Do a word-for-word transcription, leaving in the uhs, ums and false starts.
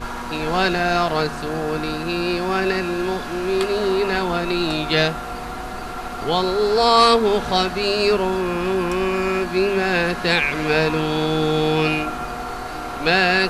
ولا رسوله ولا المؤمنين وليا والله خبير بما تعملون. ما